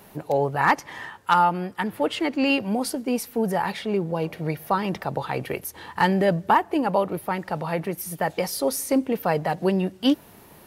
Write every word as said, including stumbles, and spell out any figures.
and all that. Um, unfortunately, most of these foods are actually white refined carbohydrates. And the bad thing about refined carbohydrates is that they're so simplified that when you eat